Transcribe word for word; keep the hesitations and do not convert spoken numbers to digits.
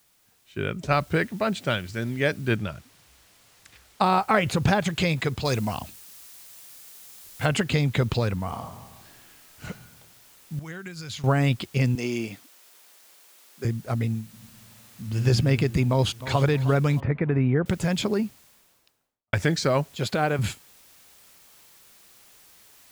Should have the top pick a bunch of times. Didn't get, did not. Uh, all right, so Patrick Kane could play tomorrow. Patrick Kane could play tomorrow. Where does this rank in the, the I mean, did this make it the most coveted Red Wing ticket of the year, potentially? I think so. Just out of